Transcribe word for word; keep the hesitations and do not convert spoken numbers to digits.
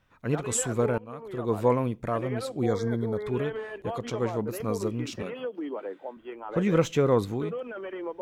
a nie tylko suwerena, którego wolą i prawem jest ujarzmienie natury jako czegoś wobec nas zewnętrznego. Chodzi wreszcie o rozwój,